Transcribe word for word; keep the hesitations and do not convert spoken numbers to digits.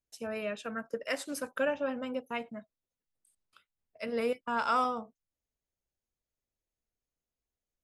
شوية عشان ما بتبقاش مسكرة شبه المانجا بتاعتنا. اللي هي اه